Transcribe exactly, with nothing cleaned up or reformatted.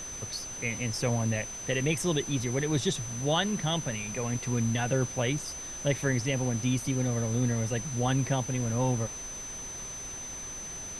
and, and so on, that, that it makes it a little bit easier. When it was just one company going to another place, like for example, when D C went over to Lunar, it was like one company went over.